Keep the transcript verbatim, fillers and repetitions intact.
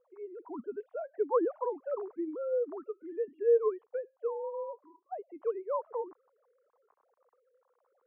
Il cul-de-sac vuole affrontare un film molto più leggero rispetto ai titoli Offroad.